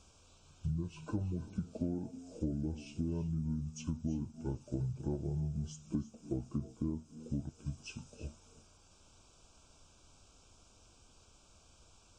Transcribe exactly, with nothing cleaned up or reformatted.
Neska-mutikor jolasean ibiltzeko eta kontrabandistek paketeak urtitzeko.